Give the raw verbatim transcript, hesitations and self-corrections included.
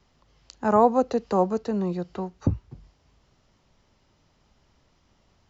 роботы тоботы на ютуб